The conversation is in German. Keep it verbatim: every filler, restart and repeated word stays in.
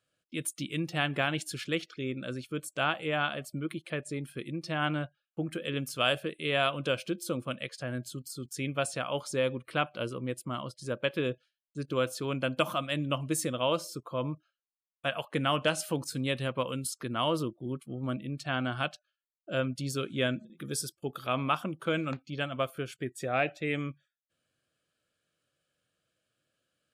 jetzt die intern gar nicht zu schlecht reden. Also ich würde es da eher als Möglichkeit sehen für interne, punktuell im Zweifel eher Unterstützung von externen zuzuziehen, was ja auch sehr gut klappt. Also um jetzt mal aus dieser Battle-Situation dann doch am Ende noch ein bisschen rauszukommen, weil auch genau das funktioniert ja bei uns genauso gut, wo man interne hat, ähm, die so ihr gewisses Programm machen können und die dann aber für Spezialthemen